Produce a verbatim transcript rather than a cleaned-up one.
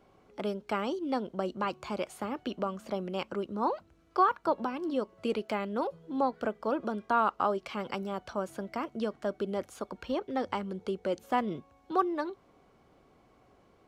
Rừng cái nâng bày bạch thay rẽ xá bị bong sài mẹ rụi móng. Cót có bán dược tirica nút một protocol bần to oi khang anh nhà thò sân cát dược tờ pinnet sọc phép nơi ai mình tì bệt sân. Môn nắng